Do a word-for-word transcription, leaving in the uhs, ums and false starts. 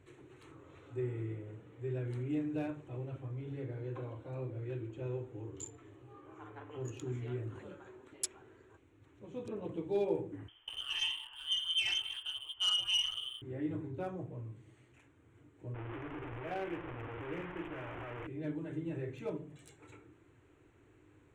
de, de la vivienda a una familia que había trabajado, que había luchado por, por su vivienda. Nosotros nos tocó, y ahí nos juntamos con, con los gerentes generales, con los referentes, a, a definir algunas líneas de acción